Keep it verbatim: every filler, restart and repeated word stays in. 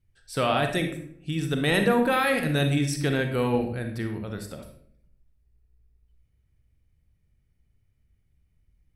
So I think he's the Mando guy, and then he's gonna go and do other stuff.